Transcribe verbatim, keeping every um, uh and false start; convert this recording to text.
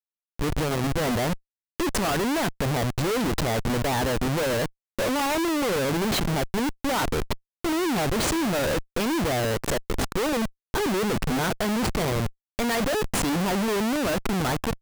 Rejoined Brenda. It's hard enough to have Julia talking about everywhere, but why in the world we should have Miss Roberts, and we never see her anywhere except at school? I really cannot understand, and I don't see how you and Nora can like it